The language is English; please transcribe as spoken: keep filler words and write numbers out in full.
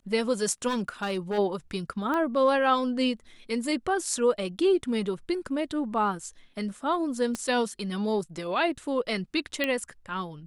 There was a strong high wall of pink marble around it, and they passed through a gate made of pink metal bars and found themselves in a most delightful and picturesque town.